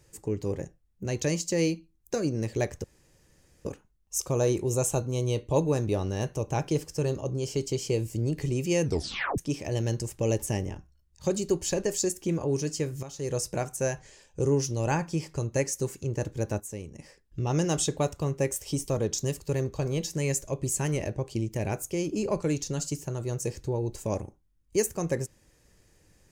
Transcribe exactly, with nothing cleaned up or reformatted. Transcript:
kultury. Najczęściej do innych lektur. Z kolei uzasadnienie pogłębione to takie, w którym odniesiecie się wnikliwie do wszystkich elementów polecenia. Chodzi tu przede wszystkim o użycie w waszej rozprawce różnorakich kontekstów interpretacyjnych. Mamy na przykład kontekst historyczny, w którym konieczne jest opisanie epoki literackiej i okoliczności stanowiących tło utworu. Jest kontekst